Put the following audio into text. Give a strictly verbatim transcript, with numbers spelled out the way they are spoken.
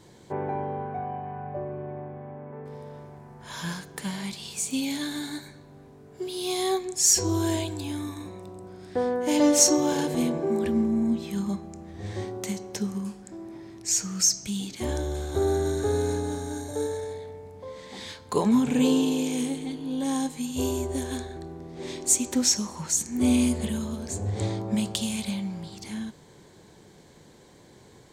Acaricia mi ensueño, el suave murmullo de tu suspirar, como ríe la vida si tus ojos negros me quieren mirar.